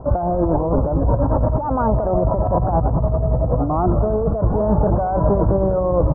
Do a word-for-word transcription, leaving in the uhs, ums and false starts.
क्या मांग करोगे सर सरकार? मांग तो ये करते हैं सरकार से कि